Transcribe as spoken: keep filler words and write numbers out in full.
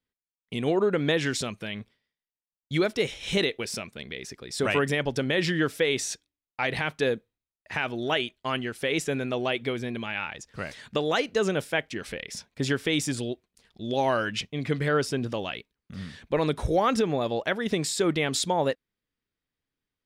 in order to measure something, you have to hit it with something, basically. So, right. for example, to measure your face, I'd have to have light on your face, and then the light goes into my eyes. Correct. The light doesn't affect your face because your face is l- large in comparison to the light. Mm. But on the quantum level, everything's so damn small that